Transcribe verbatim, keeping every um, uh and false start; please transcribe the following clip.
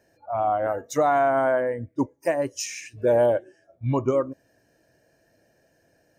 uh, trying to catch the modern